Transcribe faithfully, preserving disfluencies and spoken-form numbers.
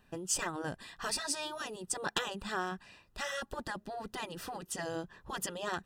勉强了，好像是因为你这么爱他，他不得不对你负责或怎么样，